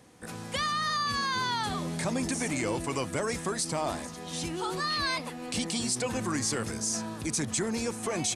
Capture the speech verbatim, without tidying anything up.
Go! Coming to video for the very first time. Hold on! Kiki's Delivery Service. It's a journey of friendship.